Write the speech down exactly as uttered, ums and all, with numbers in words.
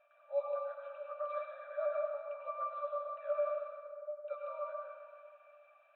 Oltre per una facente reata contro la persona dichiarata. Da dove?